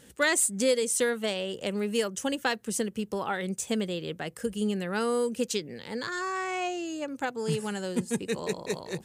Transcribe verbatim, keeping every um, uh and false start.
Express did a survey and revealed twenty-five percent of people are intimidated by cooking in their own kitchen. And I am probably one of those people.